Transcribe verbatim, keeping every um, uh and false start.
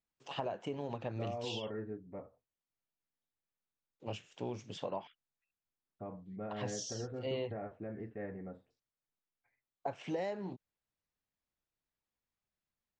حلقتين وما ده اوفر كملتش. ريتد بقى. ما شفتوش بصراحة. طب بقى انت حس مثلا شفت إيه. افلام ايه تاني مثلا؟ افلام.